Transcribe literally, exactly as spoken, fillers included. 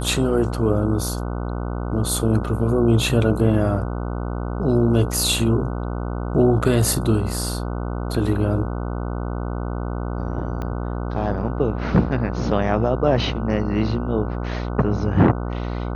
tinha oito anos, meu sonho provavelmente era ganhar um Max Steel ou um P S dois, tá ligado? Ah, caramba, sonhava abaixo, né? Desde novo. Tô zoando.